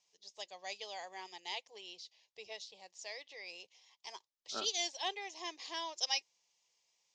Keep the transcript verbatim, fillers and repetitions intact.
just like a regular around the neck leash because she had surgery, and she uh, is under ten pounds. I'm like,